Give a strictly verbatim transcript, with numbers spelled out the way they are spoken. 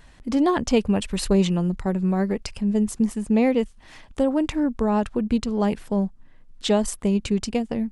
It did not take much persuasion on the part of Margaret to convince Missus Meredith that a winter abroad would be delightful, just they two together.